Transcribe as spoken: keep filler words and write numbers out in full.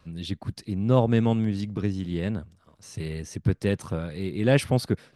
j'écoute énormément de musique brésilienne. C'est, c'est peut-être. euh, Et, et là, je pense que